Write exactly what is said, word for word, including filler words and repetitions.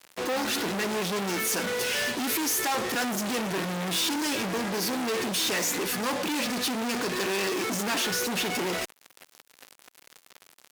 о том, чтобы на ней жениться. Ефис стал трансгендерным мужчиной и был безумно этим счастлив. Но прежде чем некоторые из наших слушателей